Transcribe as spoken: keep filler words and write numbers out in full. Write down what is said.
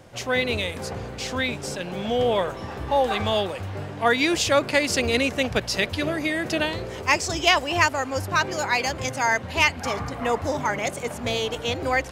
Training aids, treats, and more. Holy moly. Are you showcasing anything particular here today? Actually, yeah, we have our most popular item. It's our patented no-pull harness. It's made in North